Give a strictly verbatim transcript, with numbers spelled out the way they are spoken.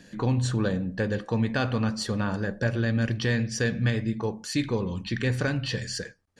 consulente del Comitato Nazionale per le Emergenze Medico-Psicologiche francese.